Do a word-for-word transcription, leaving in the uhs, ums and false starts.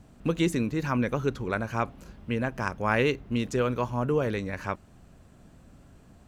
เมื่อกี้สิ่งที่ทำเนี่ยก็คือถูกแล้วนะครับมีหน้ากากไว้มีเจลแอลกอฮอล์ด้วยอะไรเงี้ยครับ